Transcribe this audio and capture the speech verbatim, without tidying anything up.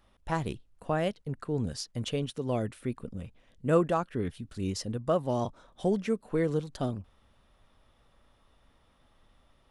Patty, quiet and coolness, and change the lard frequently. No doctor, if you please, and above all, hold your queer little tongue.